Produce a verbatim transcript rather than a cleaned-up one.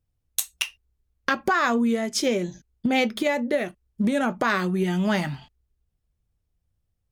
apar wiye acel med ki adek bino apar wiye angwen.